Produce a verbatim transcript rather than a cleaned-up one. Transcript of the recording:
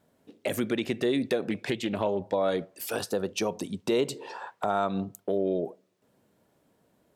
everybody could do. Don't be pigeonholed by the first ever job that you did, um, or